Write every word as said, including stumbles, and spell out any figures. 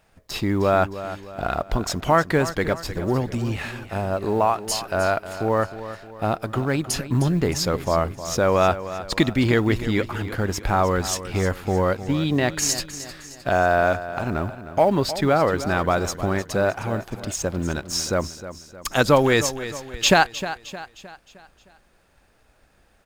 to uh, uh, Punks and Parkas, big up to the worldie uh, lot uh, for uh, a great Monday so far. So uh, it's good to be here with you. I'm Curtis Powers here for the next, uh, I don't know, almost two hours now by this point, uh, hour and fifty-seven minutes. So as always, chat.